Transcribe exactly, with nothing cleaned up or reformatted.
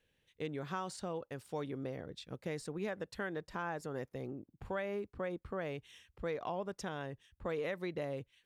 in your household and for your marriage. Okay, so we have to turn the tides on that thing. Pray, pray, pray, pray all the time. Pray every day.